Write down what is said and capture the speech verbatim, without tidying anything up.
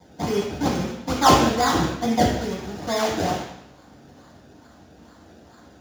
是不超增加 N 的负负三幺九。